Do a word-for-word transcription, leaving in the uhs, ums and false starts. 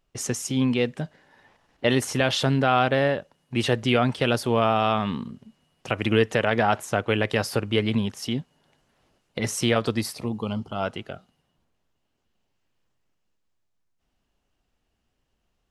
e Singed e lei si lascia andare, dice addio anche alla sua, mh, tra virgolette, ragazza, quella che assorbì agli inizi, e si autodistruggono in pratica.